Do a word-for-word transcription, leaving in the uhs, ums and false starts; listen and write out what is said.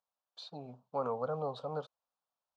Sí, bueno, Brandon Sanders